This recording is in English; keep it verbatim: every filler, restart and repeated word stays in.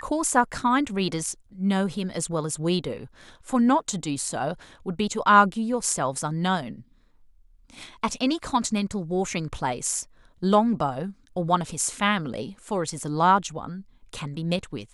course, our kind readers know him as well as we do, for not to do so would be to argue yourselves unknown. At any continental watering place, Longbow, or one of his family, for it is a large one, can be met with.